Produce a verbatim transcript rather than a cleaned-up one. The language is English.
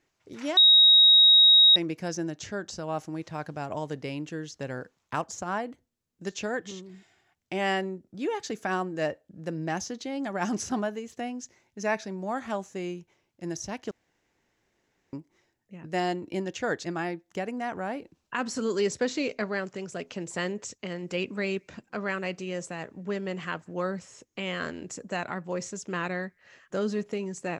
Yeah. Because in the church, so often we talk about all the dangers that are outside the church. Mm-hmm. And you actually found that the messaging around some of these things is actually more healthy in the secular yeah. than in the church. Am I getting that right? Absolutely, especially around things like consent and date rape, around ideas that women have worth and that our voices matter. Those are things that